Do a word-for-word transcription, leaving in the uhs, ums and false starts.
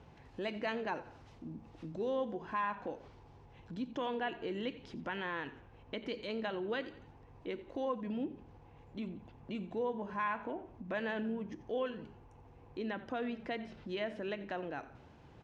leggal ngal goobu haako gittongal e lekki banane ete engal waɗi e koobi mum ɗi goobu haako bananuuji olɗi ina pawi kadi yeeso leggal ngal